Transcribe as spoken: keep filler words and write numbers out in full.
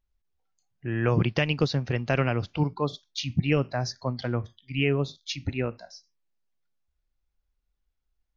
Los británicos enfrentaron a los turcos chipriotas contra los griegos chipriotas.